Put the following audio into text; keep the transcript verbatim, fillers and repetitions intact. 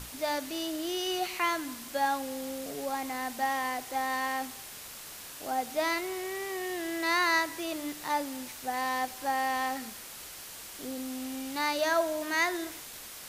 به حبا ونباتا وجنات ألفافا إن يوم